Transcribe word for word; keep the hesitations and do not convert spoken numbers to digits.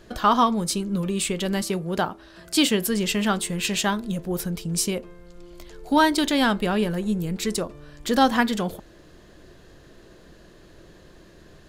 讨好母亲，努力学着那些舞蹈，即使自己身上全是伤也不曾停歇。胡安就这样表演了一年之久，直到他这种